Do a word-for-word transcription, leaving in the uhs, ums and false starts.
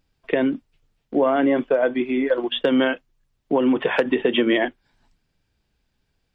كان وأن ينفع به المستمع والمتحدث جميعا.